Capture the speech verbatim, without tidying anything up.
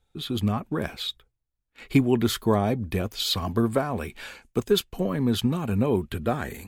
This is not rest. He will describe death's somber valley, but this poem is not an ode to dying.